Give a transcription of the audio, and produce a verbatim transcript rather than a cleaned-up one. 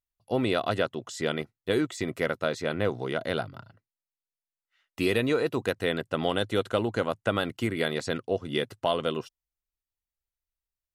omia ajatuksiani ja yksinkertaisia neuvoja elämään. Tiedän jo etukäteen, että monet, jotka lukevat tämän kirjan ja sen ohjeet palvelusta,